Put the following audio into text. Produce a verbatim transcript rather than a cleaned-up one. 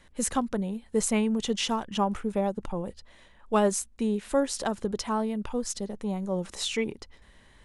His company, the same which had shot Jean Prouvaire the poet, was the first of the battalion posted at the angle of the street.